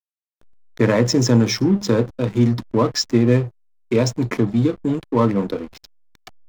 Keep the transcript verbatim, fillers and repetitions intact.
Bereits in seiner Schulzeit erhielt Borgstede ersten Klavier- und Orgelunterricht.